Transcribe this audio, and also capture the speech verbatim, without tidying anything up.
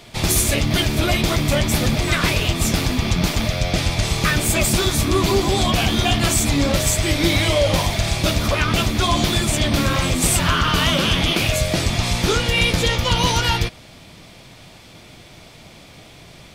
Sacred flame protects the night. Ancestors rule and legacy of steel. The crown of gold is in my sight. Legion